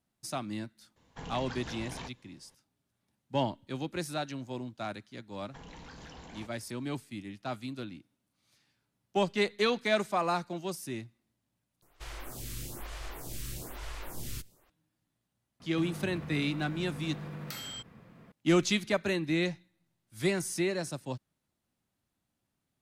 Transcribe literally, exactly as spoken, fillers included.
pensamento, a obediência de Cristo. Bom, eu vou precisar de um voluntário aqui agora, e vai ser o meu filho, ele está vindo ali. Porque eu quero falar com você que eu enfrentei na minha vida. E eu tive que aprender a vencer essa fortaleza.